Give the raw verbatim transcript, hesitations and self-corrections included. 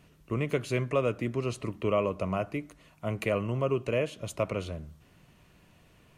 L'únic exemple de tipus estructural o temàtic en què el número tres està present.